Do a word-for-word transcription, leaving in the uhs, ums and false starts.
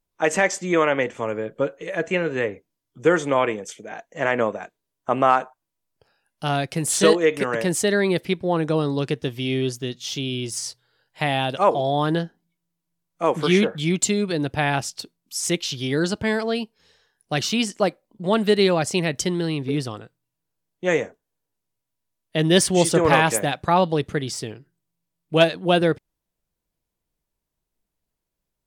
I texted you and I made fun of it, but at the end of the day, there's an audience for that, and I know that. I'm not uh, consi- so ignorant. C- considering if people want to go and look at the views that she's had oh. on oh, for U- sure. YouTube in the past six years, apparently, like she's like one video I seen had ten million views on it. Yeah, yeah. And this will she's surpass okay. that probably pretty soon. Whether